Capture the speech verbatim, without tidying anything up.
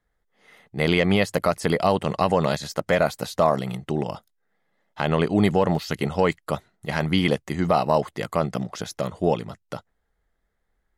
Neljä miestä katseli auton avonaisesta perästä Starlingin tuloa. Hän oli univormussakin hoikka, ja hän viiletti hyvää vauhtia kantamuksestaan huolimatta.